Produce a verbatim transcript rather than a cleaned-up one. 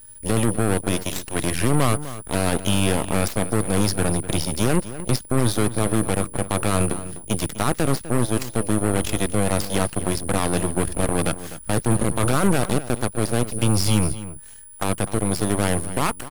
для любого политического режима, и свободно избранный президент использует на выборах пропаганду, и диктатор использует, чтобы его в очередной раз якобы избрала любовь народа. Поэтому пропаганда — это такой, знаете, бензин, который мы заливаем в бак,